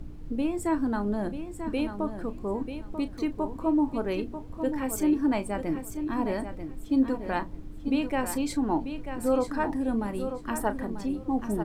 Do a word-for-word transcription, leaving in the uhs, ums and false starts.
बे जाहोनावनो बे पक्षखौ पितृपक्ष महरै रोखासिन होनाय जादों आरो हिन्दुफ्रा बे गासै समाव जर'खा धोरोमारि आसारखान्थि मावफुङो।